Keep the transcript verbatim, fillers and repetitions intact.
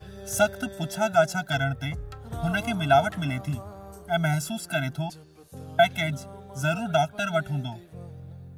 सख्त पुछा गाछा करण ते हुनखे मिलावट मिले थी ऐं महसूस करे थो पैकेज ज़रूर डॉक्टर वटि हूंदो।